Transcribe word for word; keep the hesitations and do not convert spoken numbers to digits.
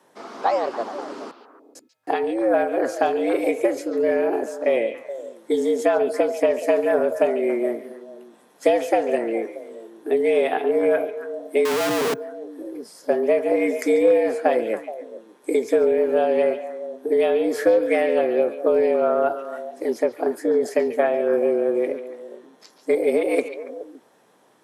काही हरकत नाही. काही सारे एकच वेळास आहे की जिचा आमच्या चर्चा न होता नाही, चर्चा झाली. म्हणजे आम्ही एकदम संध्याकाळी तीन वेळेस पाहिले तिथं वेळ झाले. म्हणजे आम्ही शोध घ्यायला लागलो कोणी बाबा त्यांचं पंचवीस काय वगैरे वगैरे. हे एक